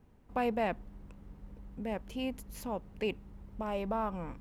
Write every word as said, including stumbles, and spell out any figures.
ไปแบบแบบที่สอบติดไปบ้างอะ